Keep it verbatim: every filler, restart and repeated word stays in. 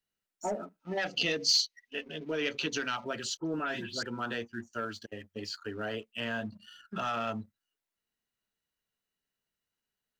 I, I have kids, and whether you have kids or not, like a school night is like a Monday through Thursday, basically, right? And um,